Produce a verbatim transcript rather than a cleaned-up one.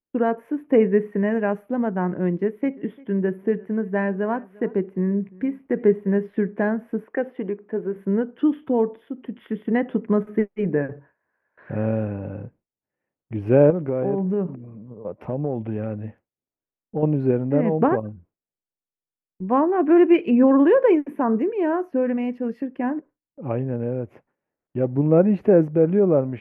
Suratsız teyzesine rastlamadan önce set üstünde sırtını zerzevat sepetinin pis tepesine sürten sıska sülük tazısını tuz tortusu tütsüsüne tutmasıydı. He, güzel, gayet Oldu. tam oldu yani. on üzerinden Evet on bak. puan. Valla böyle bir yoruluyor da insan değil mi ya söylemeye çalışırken? Aynen, evet. Ya bunları işte ezberliyorlarmış.